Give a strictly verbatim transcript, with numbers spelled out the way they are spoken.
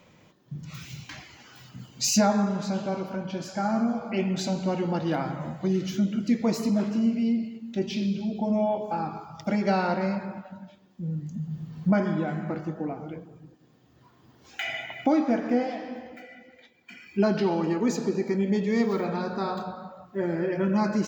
Siamo in un santuario francescano e in un santuario mariano, quindi ci sono tutti questi motivi che ci inducono a pregare Maria in particolare. Poi perché la gioia? Voi sapete che nel Medioevo era nata, eh, erano nati